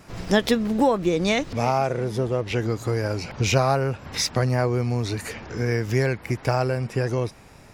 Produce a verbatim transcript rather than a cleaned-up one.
Znaczy w głowie, nie? Bardzo dobrze go kojarzę. Żal, wspaniały muzyk, wielki talent, jak go